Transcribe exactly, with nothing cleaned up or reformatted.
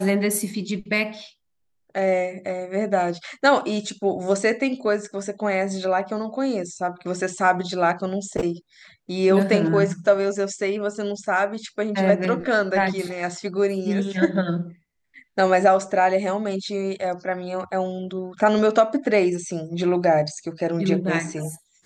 trazendo esse feedback. É, é verdade. Não, e tipo, você tem coisas que você conhece de lá que eu não conheço, sabe? Que você sabe de lá que eu não sei. E eu tenho coisas que Aham. talvez eu sei e você não sabe, tipo, a gente É vai trocando aqui, verdade. né, as figurinhas. Sim, aham. Não, mas a Austrália realmente é para mim é um do tá no meu top três assim de lugares que eu quero um De dia conhecer. lugares.